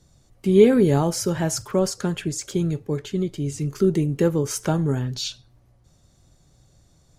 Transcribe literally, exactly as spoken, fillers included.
The area also has cross-country skiing opportunities including Devil's Thumb Ranch.